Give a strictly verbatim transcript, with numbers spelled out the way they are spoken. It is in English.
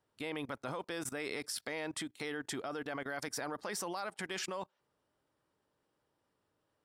gaming, but the hope is they expand to cater to other demographics and replace a lot of traditional